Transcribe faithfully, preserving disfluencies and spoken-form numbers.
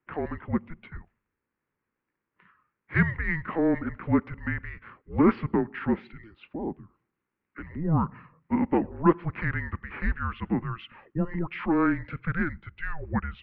calm and collected too. Him being calm and collected may be less about trust in his father, and more about replicating the behaviors of others, or more trying to fit in to do what is